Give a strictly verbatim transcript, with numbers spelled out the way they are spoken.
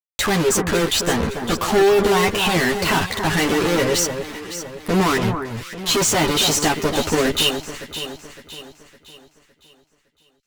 Twenties approached them, her coal-black hair tucked behind her ears. "Good morning," she said as she stopped at the porch.